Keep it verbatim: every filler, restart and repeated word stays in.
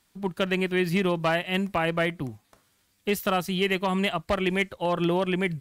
Put कर देंगे तो ये zero by N pi by two. इस तरह से ये देखो हमने अपर लिमिट और लोअर लिमिट